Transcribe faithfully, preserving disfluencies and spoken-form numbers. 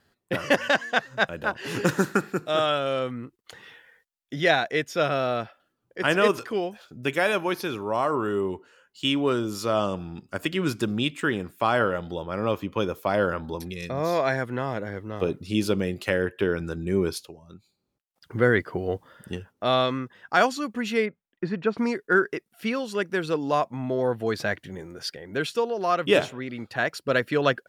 I don't. um, yeah, it's uh, it's, I know it's th- cool. The guy that voices Rauru, he was um, I think he was Dimitri in Fire Emblem. I don't know if you play the Fire Emblem games. Oh, I have not. I have not. But he's a main character in the newest one. Very cool. Yeah. Um, I also appreciate. Is it just me, or it feels like there's a lot more voice acting in this game? There's still a lot of yeah. just reading text, but I feel like